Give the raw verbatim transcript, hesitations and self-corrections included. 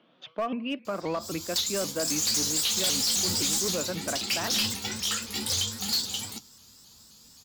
Respongui per l'aplicació de disposicions contingudes en tractats